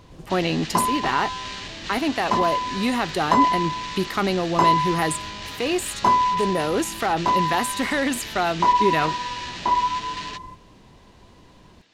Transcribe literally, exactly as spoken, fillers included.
Pointing to see that. I think that what you have done and becoming a woman who has faced the no's from investors, from, you know,